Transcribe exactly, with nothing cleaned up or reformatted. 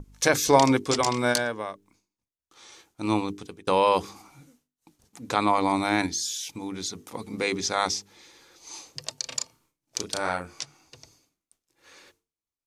Teflon they put on there, but I normally put a bit of oil, gun oil on there, and it's smooth as a fucking baby's ass. Put our